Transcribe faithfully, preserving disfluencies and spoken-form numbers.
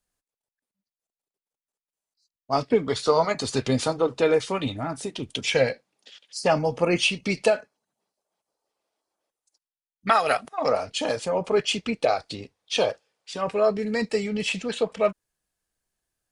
Ma tu in questo momento stai pensando al telefonino, anzitutto, cioè siamo precipitati. Maura, Maura, cioè siamo precipitati, cioè siamo probabilmente gli unici due sopravvissuti.